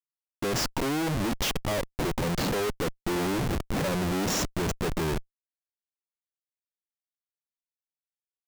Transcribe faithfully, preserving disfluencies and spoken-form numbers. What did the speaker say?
The school reached out to console the bereaved families yesterday.